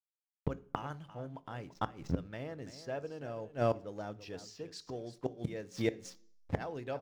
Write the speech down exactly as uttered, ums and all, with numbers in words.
But on home ice, the man is seven and oh. He's allowed just six goals. He has, he has tallied up